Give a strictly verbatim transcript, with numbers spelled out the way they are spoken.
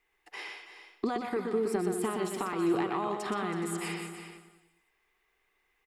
Let her bosom satisfy you at all times.